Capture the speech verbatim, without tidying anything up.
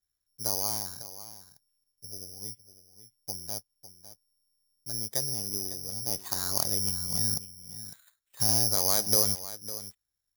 แต่ว่าแต่ว่าโอ้โฮผมแบบผมแบบวันนี้ก็เหนื่อยอยู่ตั้งแต่เช้าอะไรอย่างเงี้ยใช่แบบว่าโดน